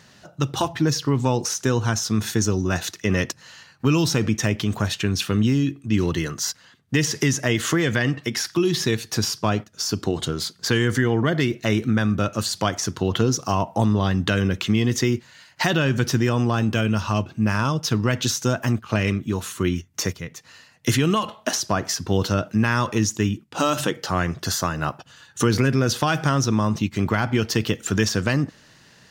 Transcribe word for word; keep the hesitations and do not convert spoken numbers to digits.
The populist revolt still has some fizzle left in it. We'll also be taking questions from you, the audience. This is a free event exclusive to Spiked supporters. So if you're already a member of Spiked supporters, our online donor community, head over to the online donor hub now to register and claim your free ticket. If you're not a Spiked supporter, now is the perfect time to sign up. For as little as five pounds a month, you can grab your ticket for this event.